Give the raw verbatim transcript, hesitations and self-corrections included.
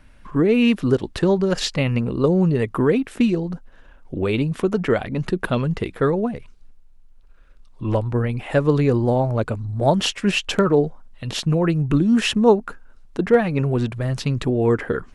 Brave little Tilda standing alone in a great field, waiting for the dragon to come and take her away. Lumbering heavily along like a monstrous turtle and snorting blue smoke, the dragon was advancing toward her.